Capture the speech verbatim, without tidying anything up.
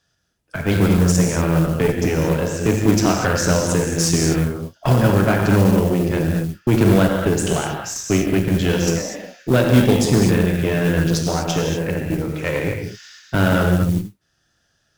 I think we're missing out on a big deal as if we talk ourselves into, oh no, we're back to normal, we can we can let this lapse. We we can just let people tune in again and just watch it and be okay. Um,